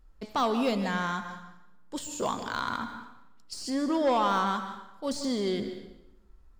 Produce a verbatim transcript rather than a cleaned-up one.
抱怨啊、不爽啊、失落啊，或是